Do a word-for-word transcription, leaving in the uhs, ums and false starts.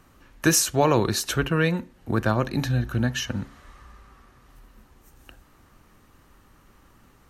This swallow is twittering without internet connection.